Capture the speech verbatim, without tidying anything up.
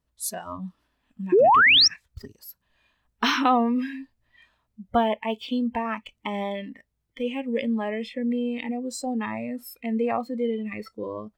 So I'm not going to do the math, please. Um, but I came back and they had written letters for me, and it was so nice. And they also did it in high school.